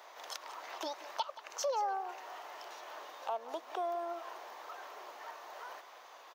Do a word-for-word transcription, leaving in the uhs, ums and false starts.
Pikachu and Miku.